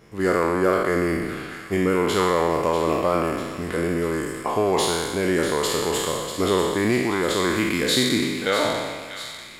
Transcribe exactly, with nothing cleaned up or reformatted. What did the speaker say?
vierailun jälkeen, niin, niin meillä oli seuraavana talvena bändi, minkä nimi oli H C neljätoista, koska me soittiin Nikuria, se oli Hiki ja City. Joo.